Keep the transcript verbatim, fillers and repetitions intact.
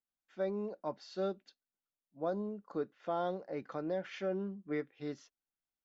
Fink observed one could find a connection with his